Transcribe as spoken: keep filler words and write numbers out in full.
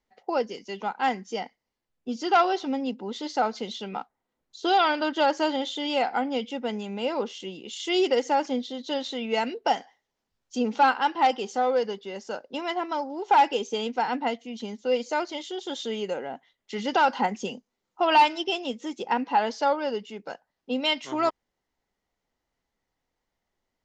破解这桩案件。你知道为什么你不是萧琴师吗？所有人都知道萧琴失业，而你剧本里没有失忆。失忆的萧琴师正是原本警方安排给萧睿的角色，因为他们无法给嫌疑犯安排剧情，所以萧琴师是失忆的人，只知道弹琴。后来你给你自己安排了萧睿的剧本，里面除了